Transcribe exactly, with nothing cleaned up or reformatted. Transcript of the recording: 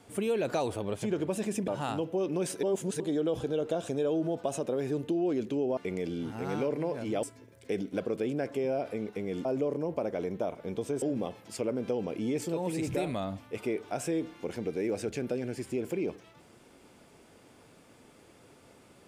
Frío la causa, por ejemplo. Sí, lo que pasa es que siempre no, puedo, no es el fumo que yo lo genero acá, genera humo, pasa a través de un tubo y el tubo va en el, ah, en el horno mira, y a, el, la proteína queda en, en el al horno para calentar. Entonces ahuma, solamente ahuma. Y es una técnica, un sistema. Es que hace, por ejemplo, te digo, hace ochenta años no existía el frío.